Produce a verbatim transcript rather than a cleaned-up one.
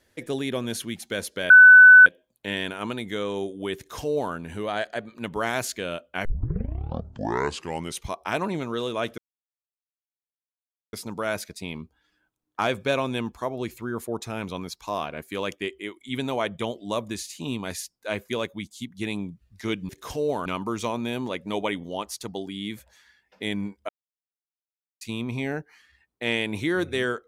Take the lead on this week's best bet, and I'm going to go with Corn, who I, I Nebraska. I, Nebraska on this pot. I don't even really like this Nebraska team. I've bet on them probably three or four times on this pod. I feel like they, it, even though I don't love this team, I, I feel like we keep getting good Corn numbers on them. Like nobody wants to believe in a team here. And here they're